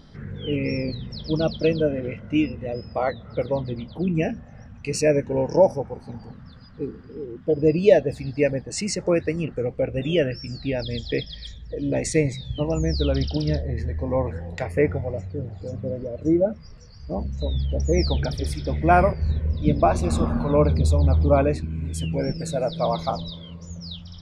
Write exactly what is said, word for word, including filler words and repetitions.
eh, una prenda de vestir de alpaca, perdón, de vicuña, que sea de color rojo, por ejemplo. Eh, eh, perdería definitivamente, sí se puede teñir, pero perdería definitivamente la esencia. Normalmente la vicuña es de color café, como las que pueden ver allá arriba, ¿no? Son café con cafecito claro, y en base a esos colores que son naturales se puede empezar a trabajar.